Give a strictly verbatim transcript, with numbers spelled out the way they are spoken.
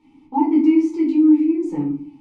Why the deuce did you refuse him?